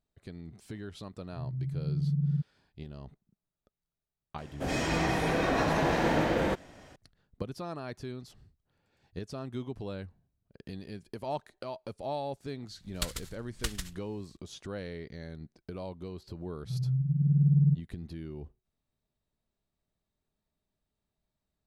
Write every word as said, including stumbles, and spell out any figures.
I can figure something out because, you know, I do. But it's on iTunes. It's on Google Play. And if, if all if all things, you know, if everything goes astray and it all goes to worst, you can do